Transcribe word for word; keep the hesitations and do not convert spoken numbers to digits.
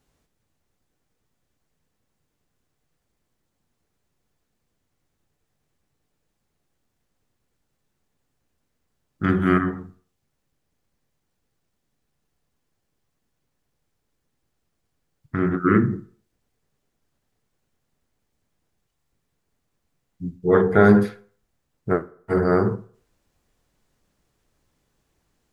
Uhum. Uhum. Importante. Uhum.